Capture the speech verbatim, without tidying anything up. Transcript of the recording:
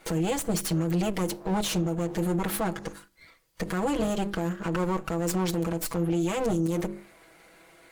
словесности могли дать очень богатый выбор фактов. Таковы лирика, оговорка о возможном городском влиянии не